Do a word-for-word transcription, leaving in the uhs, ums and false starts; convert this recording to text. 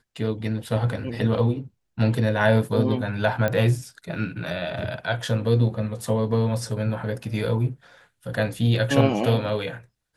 كيرة والجن بصراحة كان حلو قوي. ممكن العارف برضه مم. كان لأحمد عز، كان آه، أكشن برضه، وكان متصور برا مصر منه حاجات كتير قوي، فكان في أكشن محترم مم. قوي يعني.